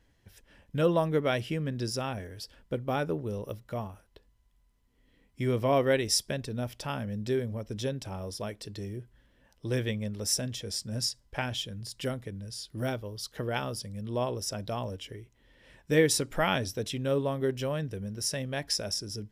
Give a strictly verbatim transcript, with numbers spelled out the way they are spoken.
no longer by human desires, but by the will of God. You have already spent enough time in doing what the Gentiles like to do, living in licentiousness, passions, drunkenness, revels, carousing, and lawless idolatry. They are surprised that you no longer join them in the same excesses of